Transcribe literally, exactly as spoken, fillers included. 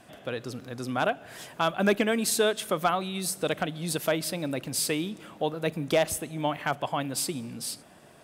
but it doesn't, it doesn't matter. Um, and they can only search for values that are kind of user-facing and they can see, or that they can guess that you might have behind the scenes.